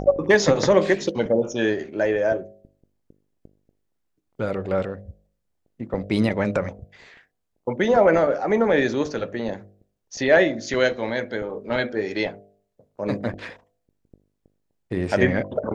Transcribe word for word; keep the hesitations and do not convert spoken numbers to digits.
Solo queso, solo queso me parece la ideal. Claro, claro. Y con piña, cuéntame. Con piña, bueno, a mí no me disgusta la piña. Si hay, sí voy a comer, pero no me pediría. Hon- Sí, ¿A sí. ti te gusta?